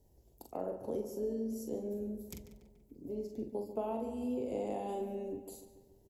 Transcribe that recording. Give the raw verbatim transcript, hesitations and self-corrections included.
are places in these people's body, and